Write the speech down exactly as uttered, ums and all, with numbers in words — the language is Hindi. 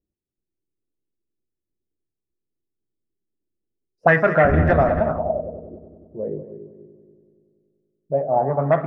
साइफर गाड़ी चला रहा है ना। वही भाई, आगे बंदा